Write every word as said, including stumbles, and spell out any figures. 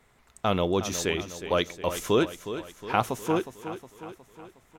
I don't know, what'd you say, like a foot? Half a foot?